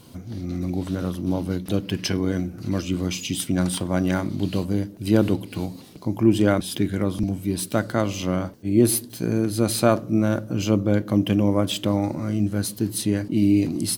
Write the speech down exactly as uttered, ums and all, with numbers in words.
Główne rozmowy dotyczyły możliwości sfinansowania budowy wiaduktu. Konkluzja z tych rozmów jest taka, że jest zasadne, żeby kontynuować tą inwestycję i istnieje